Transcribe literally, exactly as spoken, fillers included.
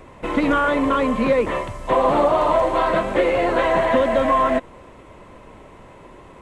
fifty-nine ninety-eight. Oh, what a feeling. Stood them on.